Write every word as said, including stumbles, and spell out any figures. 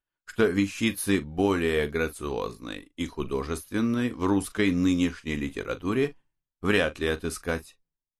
что вещицы более грациозной и художественной в русской нынешней литературе вряд ли отыскать.